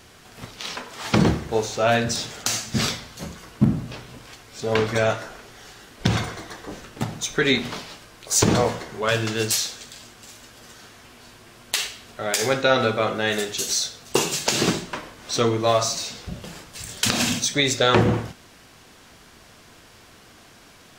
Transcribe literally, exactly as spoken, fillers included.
both sides. So we've got, it's pretty, see how wide it is. Alright, it went down to about nine inches. So we lost, squeezed down